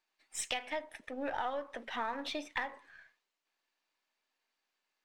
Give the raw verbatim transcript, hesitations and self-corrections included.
scattered throughout the palm trees at